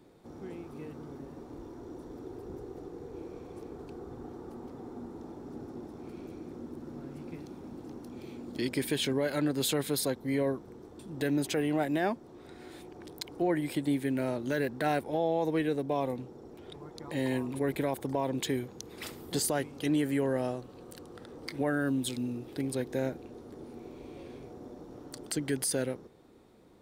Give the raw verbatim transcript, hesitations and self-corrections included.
pretty good with it. Uh, you can you can fish it right under the surface like we are demonstrating right now, or you can even uh, let it dive all the way to the bottom and work it off the bottom too, just like any of your uh, worms and things like that. It's a good setup.